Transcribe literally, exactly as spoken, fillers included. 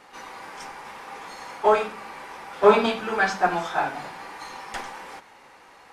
Hoy, hoy mi pluma está mojada.